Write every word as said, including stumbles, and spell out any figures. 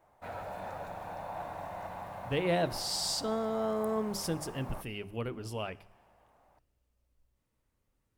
They have some sense of empathy of what it was like.